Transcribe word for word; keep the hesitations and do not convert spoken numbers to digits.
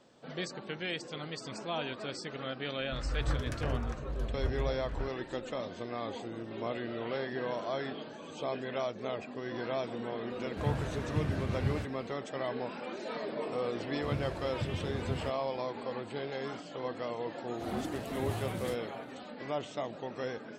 Biskup je bio isto na misnom slavlju, to je sigurno bilo jedan svečani ton. To je bila jako velika čast za nas, Marinu Legiju, a i sami rad naš koji radimo, jer koliko se trudimo da ljudima dočaramo e, zbivanja koja su se izdešavala oko rođenja Isusovoga, oko uskrsnuća, to je, znaš sam koliko je